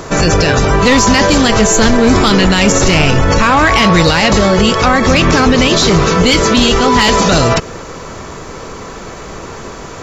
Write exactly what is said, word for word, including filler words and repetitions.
System. There's nothing like a sunroof on a nice day. Power and reliability are a great combination. This vehicle has both.